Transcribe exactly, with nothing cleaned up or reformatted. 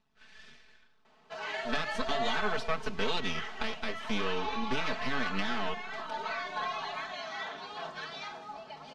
That's a lot of responsibility, I, I feel, being a parent now.